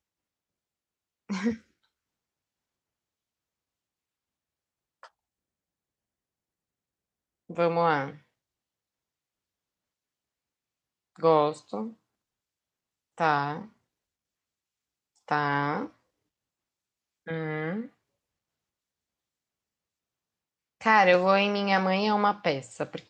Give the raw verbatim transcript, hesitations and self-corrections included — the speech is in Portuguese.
Vamos lá. Gosto. Tá. Tá. Hum. Cara, eu vou em Minha Mãe é uma Peça, porque